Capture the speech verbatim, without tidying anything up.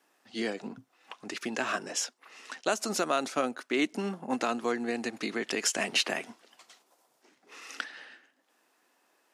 Jürgen und ich bin der Hannes. Lasst uns am Anfang beten und dann wollen wir in den Bibeltext einsteigen.